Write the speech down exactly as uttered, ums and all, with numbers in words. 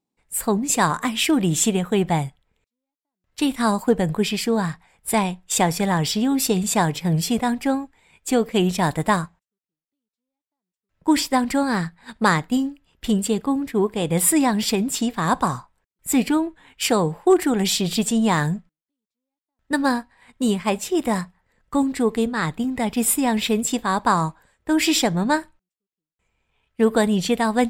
从小爱数理系列绘本。这套绘本故事书啊，在小学老师优选小程序当中就可以找得到。故事当中啊，马丁凭借公主给的四样神奇法宝，最终守护住了十只金羊。那么，你还记得公主给马丁的这四样神奇法宝都是什么吗？如果你知道问